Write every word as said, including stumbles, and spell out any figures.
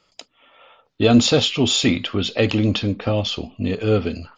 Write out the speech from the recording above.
The ancestral seat was Eglinton Castle, near Irvine.